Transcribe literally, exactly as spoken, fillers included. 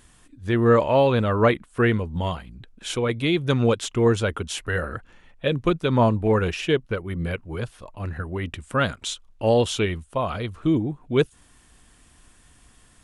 They were all in a right frame of mind, so I gave them what stores I could spare and put them on board a ship that we met with on her way to France, all save five who, with